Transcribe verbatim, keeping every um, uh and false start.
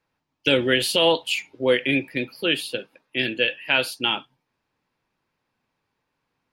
The results were inconclusive and it has not